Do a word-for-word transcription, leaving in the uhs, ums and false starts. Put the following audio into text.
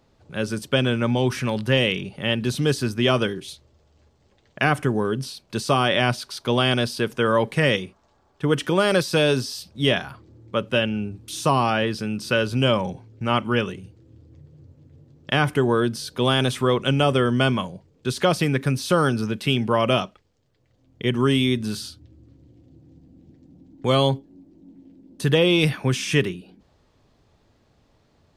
as it's been an emotional day, and dismisses the others. Afterwards, Desai asks Galanis if they're okay, to which Galanis says yeah, but then sighs and says no, not really. Afterwards, Galanis wrote another memo, discussing the concerns the team brought up. It reads, "Well, today was shitty.